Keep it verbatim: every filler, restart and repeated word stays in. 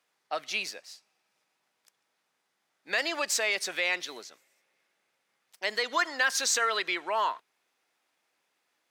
of Jesus. Many would say it's evangelism, and they wouldn't necessarily be wrong.